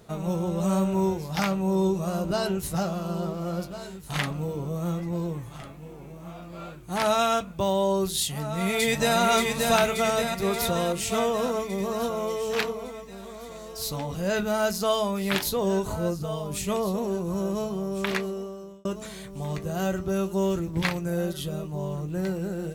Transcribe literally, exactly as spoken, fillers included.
همو همو همو ابوالفضل همو همو عباس شنیدم فرق دوتا شد صاحب عزای تو خدا شد مادر به قربون جماله